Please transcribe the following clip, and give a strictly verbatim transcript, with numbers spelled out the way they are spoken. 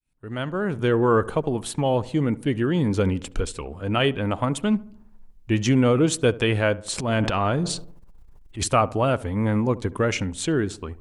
Remember, there were a couple of small human figurines on each pistol, a knight and a huntsman? Did you notice that they had slant eyes? He stopped laughing and looked at Gresham seriously.